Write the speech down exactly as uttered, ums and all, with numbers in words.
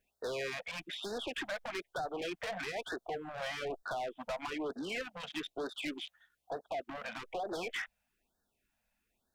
É, e se isso estiver conectado na internet, como é o caso da maioria dos dispositivos computadores atualmente,